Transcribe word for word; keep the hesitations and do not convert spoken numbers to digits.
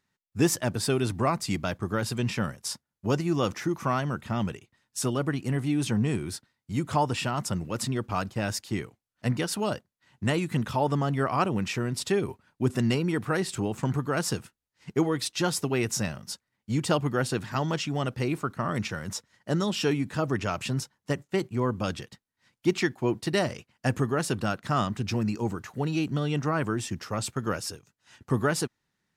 This episode is brought to you by Progressive Insurance. Whether you love true crime or comedy, celebrity interviews or news, you call the shots on what's in your podcast queue. And guess what? Now you can call them on your auto insurance too with the Name Your Price tool from Progressive. It works just the way it sounds. You tell Progressive how much you want to pay for car insurance, and they'll show you coverage options that fit your budget. Get your quote today at Progressive dot com to join the over twenty-eight million drivers who trust Progressive. Progressive.